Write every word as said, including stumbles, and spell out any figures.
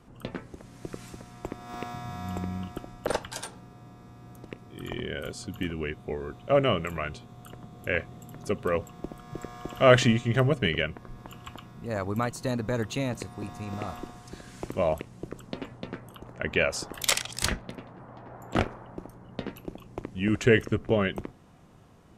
Yeah, this would be the way forward. Oh, no, never mind. Hey, what's up, bro? Oh, actually, you can come with me again. Yeah, we might stand a better chance if we team up. Well, I guess. You take the point.